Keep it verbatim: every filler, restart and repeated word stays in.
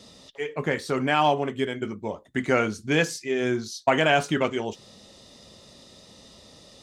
it, okay, so now I want to get into the book because this is, I got to ask you about the illustration.